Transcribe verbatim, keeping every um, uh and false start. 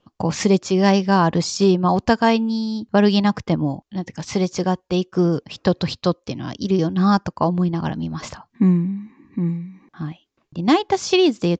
こうすれ違いがあるし、まあお互いに悪気なくても、なんていうかすれ違っていく人と人っていうのはいるよなとか思いながら見ました。うん。うん。はい。で、ナイタシリーズで言っ